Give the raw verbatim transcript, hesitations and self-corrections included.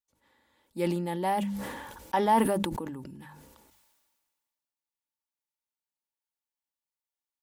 Y al inhalar, alarga tu columna.